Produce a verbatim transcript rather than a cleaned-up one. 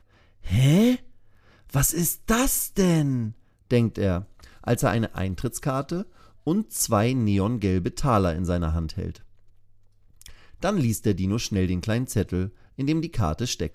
»Hä? Was ist das denn?«, denkt er, als er eine Eintrittskarte und zwei neongelbe Taler in seiner Hand hält. Dann liest der Dino schnell den kleinen Zettel, in dem die Karte steckt.